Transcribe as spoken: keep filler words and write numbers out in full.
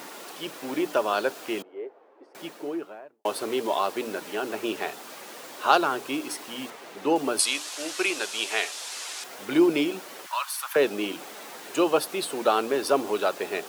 की पूरी तवालत के लिए इसकी कोई गैर मौसमी मुआविन नदियाँ नहीं हैं। हालांकि इसकी दो मज़ीद ऊपरी नदी हैं, ब्लू नील और सफ़ेद नील, जो वस्ती सूडान में जम हो जाते हैं।